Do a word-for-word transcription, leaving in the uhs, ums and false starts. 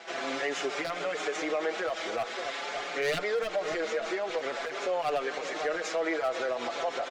ensuciando excesivamente la ciudad. Eh, ha habido una concienciación con respecto a las deposiciones sólidas de las mascotas.